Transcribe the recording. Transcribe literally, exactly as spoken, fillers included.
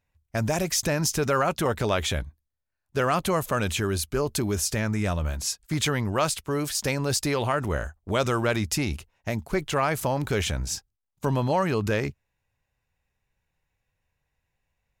And that extends to their outdoor collection. Their outdoor furniture is built to withstand the elements, featuring rust-proof stainless steel hardware, weather-ready teak, and quick-dry foam cushions. For Memorial Day,